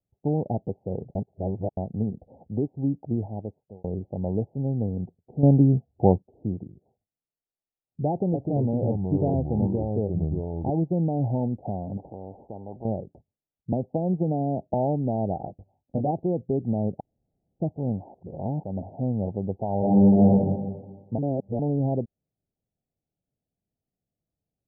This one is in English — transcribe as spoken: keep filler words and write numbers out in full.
full episode of So That Meat. This week we have a story from a listener named Candy for Cuties. Back in the summer of two thousand six, I was in my hometown for a summer break. My friends and I all met up, and after a big night, suffering still from a hangover the following morning, my family had a